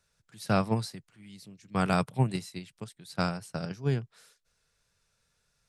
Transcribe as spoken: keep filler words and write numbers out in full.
Plus ça avance et plus ils ont du mal à apprendre et c'est je pense que ça ça a joué, hein.